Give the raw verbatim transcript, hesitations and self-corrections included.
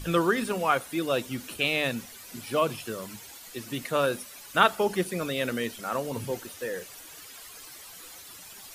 And the reason why I feel like you can judge them is because not focusing on the animation. I don't want to focus there.